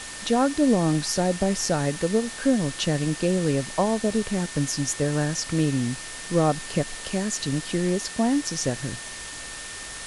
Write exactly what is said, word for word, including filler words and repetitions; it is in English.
jogged along side by side, the Little Colonel chatting gaily of all that had happened since their last meeting. Rob kept casting curious glances at her.